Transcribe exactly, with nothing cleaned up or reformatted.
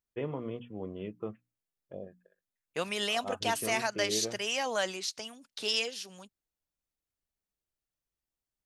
extremamente bonita. É, Eu me lembro a que a região Serra da inteira. Estrela, eles têm um queijo muito